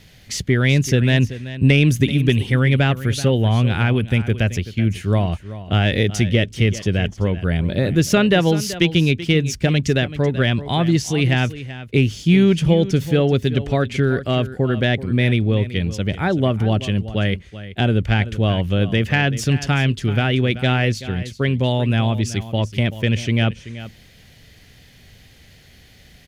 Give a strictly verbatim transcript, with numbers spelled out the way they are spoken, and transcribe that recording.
experience and then names that you've been hearing about for so long, I would think that that's a huge draw uh, to get kids to that program. Uh, the Sun Devils, speaking of kids coming to that program, obviously have a huge hole to fill with the departure of quarterback Manny Wilkins. I mean, I loved watching him play out of the Pac twelve. Uh, they've had some time to evaluate guys during spring ball, now obviously fall camp finishing up.